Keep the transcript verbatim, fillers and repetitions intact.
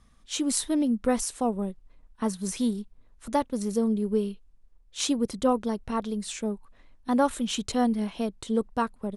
She was swimming breast forward, as was he, for that was his only way, she with a dog-like paddling stroke, and often she turned her head to look backward